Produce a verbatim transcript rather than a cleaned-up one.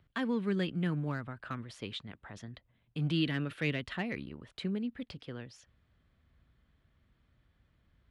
I will relate no more of our conversation at present. Indeed, I'm afraid I tire you with too many particulars.